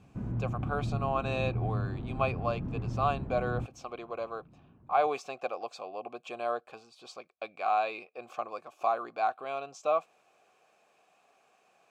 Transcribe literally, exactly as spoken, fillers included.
different person on it, or you might like the design better if it's somebody or whatever. I always think that it looks a little bit generic because it's just like a guy in front of like a fiery background and stuff.